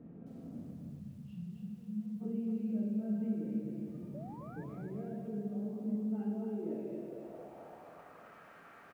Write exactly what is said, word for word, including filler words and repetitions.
المادية وحياة الموت المعنوية.